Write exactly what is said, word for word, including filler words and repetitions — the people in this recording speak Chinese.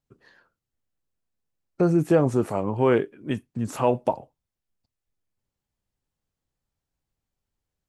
但是这样子反而会你你超饱。